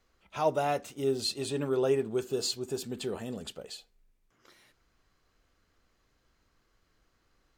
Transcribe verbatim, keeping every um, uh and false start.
how that is is interrelated with this with this material handling space.